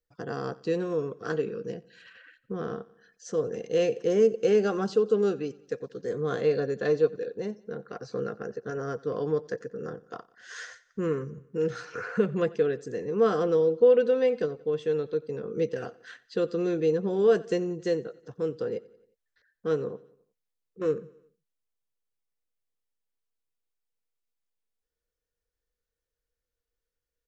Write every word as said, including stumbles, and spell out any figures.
からっていうのもあるよね。まあ、そうね、ええ映画、ま、ショートムービーってことで、まあ、映画で大丈夫だよね。なんかそんな感じかなとは思ったけど、なんか、うん、うん、ま、強烈でね。まあ、あの、ゴールド免許の講習の時の見たショートムービーの方は全然だった、ほんとに。あのうん。